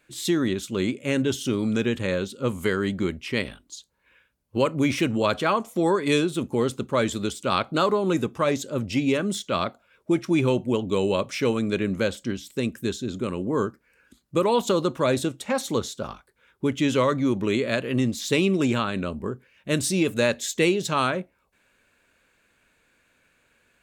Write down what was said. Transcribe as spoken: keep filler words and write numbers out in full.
seriously and assume that it has a very good chance. What we should watch out for is, of course, the price of the stock, not only the price of G M stock, which we hope will go up, showing that investors think this is going to work, but also the price of Tesla stock, which is arguably at an insanely high number, and see if that stays high